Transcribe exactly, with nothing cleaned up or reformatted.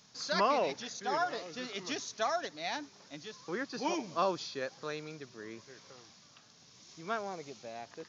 Second, it just started. Dude, just, it just started, man. And just. We were just. Boom. Oh shit! Flaming debris. You might want to get back. That's